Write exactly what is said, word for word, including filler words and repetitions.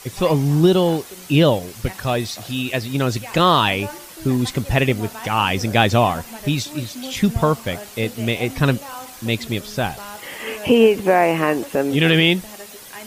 I feel a little ill because he, as you know, as a guy who's competitive with guys, and guys are, he's he's too perfect. It it kind of makes me upset. He is very handsome. You know what I mean?